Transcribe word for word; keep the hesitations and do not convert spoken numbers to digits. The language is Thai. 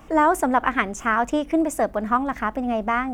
แล้วสำหรับอาหารเช้าที่ขึ้นไปเสิร์ฟบนห้องล่ะคะเป็นยังไงบ้าง